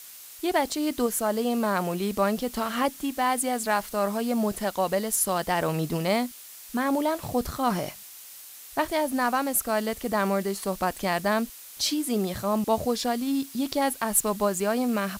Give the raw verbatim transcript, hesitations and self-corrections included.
یه بچه دو ساله معمولی با اینکه تا حدی بعضی از رفتارهای متقابل ساده رو میدونه، معمولاً خودخواهه. وقتی از نوام اسکارلت که در موردش صحبت کردم چیزی میخوام، با خوشحالی یکی از اسباب بازی‌های محبوب